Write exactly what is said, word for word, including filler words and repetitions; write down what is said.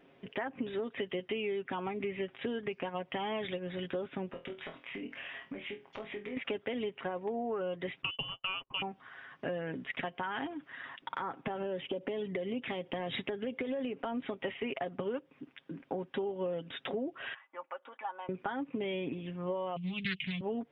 Étape, nous autres, cet été, il y a eu quand même des études, des carottages, les résultats sont pas tous sortis. Mais c'est procéder ce qu'appelle les travaux euh, de euh, du cratère en, par euh, ce qu'on appelle de l'écrêtage. C'est-à-dire que là, les pentes sont assez abruptes autour euh, du trou. Ils n'ont pas toutes la même pente, mais il va y avoir des travaux